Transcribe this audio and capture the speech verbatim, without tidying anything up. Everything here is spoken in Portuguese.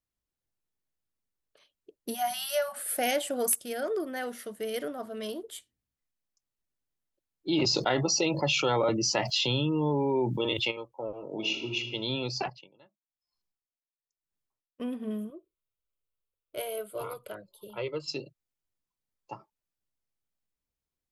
E aí eu fecho rosqueando, né, o chuveiro novamente. Isso, aí você encaixou ela ali certinho, bonitinho, com os, os pininhos certinho, né? Uhum. É, eu vou Tá. anotar aqui. Aí você. Tá.